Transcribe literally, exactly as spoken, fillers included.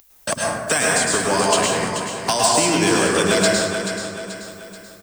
Thanks for watching. I'll see you there at the next